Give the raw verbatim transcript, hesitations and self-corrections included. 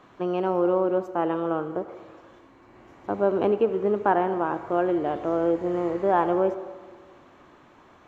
ഇങ്ങനെ ഓരോ ഓരോ സ്ഥലങ്ങളുണ്ട്. അപ്പം എനിക്ക് ഇതിന് പറയാൻ വാക്കുകളില്ല കേട്ടോ. ഇതിന് ഇത് അനുഭവിച്ച്